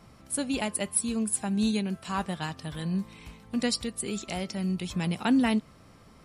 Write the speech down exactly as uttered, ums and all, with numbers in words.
Sowie als Erziehungs-, Familien- und Paarberaterin unterstütze ich Eltern durch meine Online-